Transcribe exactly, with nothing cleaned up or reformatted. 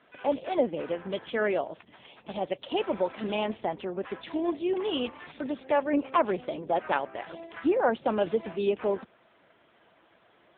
and innovative materials. It has a capable command center with the tools you need for discovering everything that's out there. Here are some of this vehicle's